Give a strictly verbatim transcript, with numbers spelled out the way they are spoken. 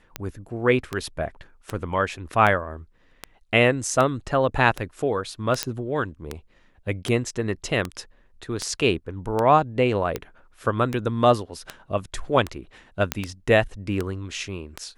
with great respect for the Martian firearm, and some telepathic force must have warned me against an attempt to escape in broad daylight from under the muzzles of twenty of these death-dealing machines.